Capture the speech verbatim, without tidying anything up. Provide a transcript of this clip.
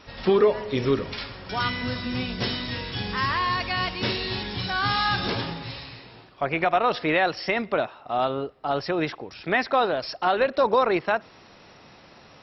Puro y duro. Joaquín Caparrós, fidel sempre al, al seu discurs. Més coses. Alberto Gorriza